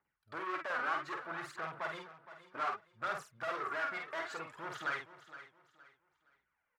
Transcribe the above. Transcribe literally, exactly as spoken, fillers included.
दुईवटा राज्य police company र दस दल र्यापिड एक्सन फोर्सलाई